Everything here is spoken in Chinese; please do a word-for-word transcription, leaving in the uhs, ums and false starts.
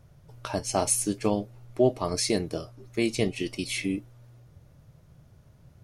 堪萨斯州波旁县的非建制地区。